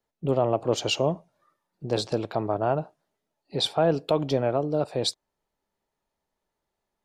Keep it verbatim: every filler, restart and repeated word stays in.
Durant la processó, des del campanar, es fa el toc general de festa.